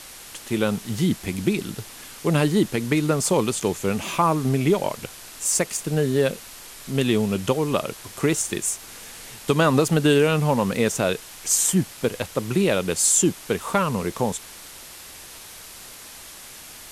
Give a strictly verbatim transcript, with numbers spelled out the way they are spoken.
till en JPEG-bild. Och den här JPEG-bilden såldes då för en halv miljard. sextionio miljoner dollar på Christie's. De enda som är dyrare än honom är så här superetablerade superstjärnor i konst.